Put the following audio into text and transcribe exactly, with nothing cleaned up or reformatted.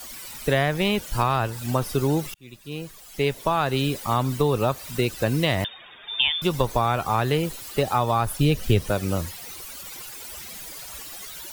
त्रैवें थाह्र मसरूफ शिड़कें ते भारी आमदोरफ्त दे कन्नै जो बपार आह्ले ते आवासीय खेतर न।